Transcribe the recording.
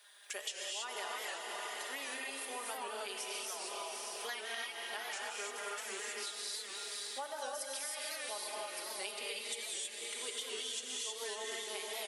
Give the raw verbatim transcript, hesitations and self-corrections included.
Stretched wide out, three to four hundred paces long, flanking natural growth trees. One of those curious wanderings of native ages to which Asians overall relate.